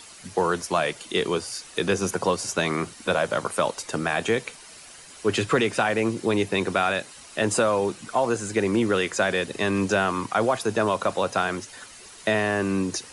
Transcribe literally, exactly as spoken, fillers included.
words like it was, this is the closest thing that I've ever felt to magic, which is pretty exciting when you think about it. And so all this is getting me really excited. And um, I watched the demo a couple of times, and